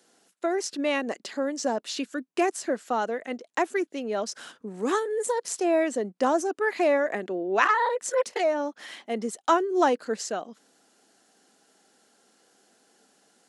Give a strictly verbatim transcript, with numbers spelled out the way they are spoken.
First man that turns up, she forgets her father and everything else, runs upstairs and does up her hair and wags her tail, and is unlike herself.